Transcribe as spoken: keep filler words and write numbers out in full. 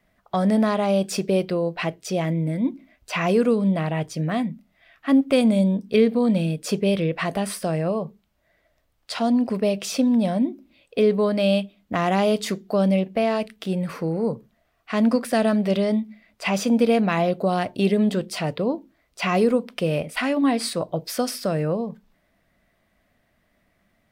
어느 나라의 지배도 받지 않는 자유로운 나라지만 한때는 일본의 지배를 받았어요. 천구백십 년 일본의 나라의 주권을 빼앗긴 후 한국 사람들은 자신들의 말과 이름조차도 자유롭게 사용할 수 없었어요.